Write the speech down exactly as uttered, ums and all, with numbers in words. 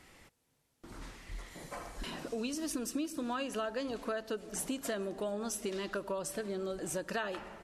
U izvesnom smislu moje izlaganje koje je to sticajem okolnosti nekako ostavljeno za kraj